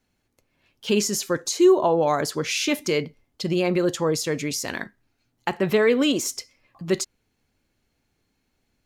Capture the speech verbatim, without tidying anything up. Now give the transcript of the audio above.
Cases for two O Rs were shifted to the ambulatory surgery center. At the very least, the